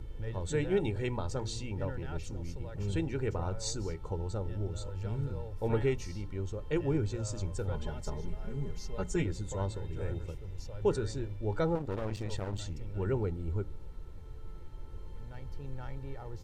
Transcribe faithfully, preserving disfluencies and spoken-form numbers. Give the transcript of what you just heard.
好，所以因为你可以马上吸引到别人的注意力，所以你就可以把它视为口头上的握手。我们可以举例，比如说，哎，我有一件事情正好想找你，那这也是抓手的一部分。或者是我刚刚得到一些消息，我认为你会。